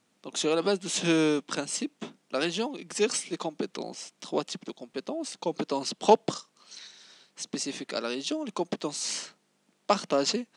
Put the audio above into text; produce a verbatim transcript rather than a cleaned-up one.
Donc sur la base de ce principe, la région exerce les compétences. Trois types de compétences. Compétences propres, spécifiques à la région, les compétences partagées